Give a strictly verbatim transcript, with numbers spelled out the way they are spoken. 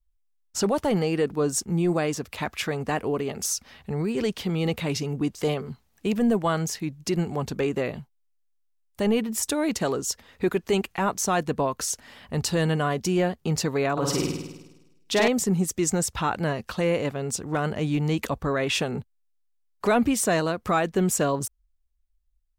So what they needed was new ways of capturing that audience and really communicating with them, even the ones who didn't want to be there. They needed storytellers who could think outside the box and turn an idea into reality. James and his business partner, Claire Evans, run a unique operation. Grumpy Sailor pride themselves